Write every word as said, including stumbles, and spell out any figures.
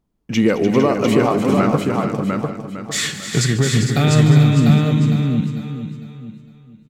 Did you get over you that? If you had to remember, if you had to remember, remember. That's a good question. Um, um,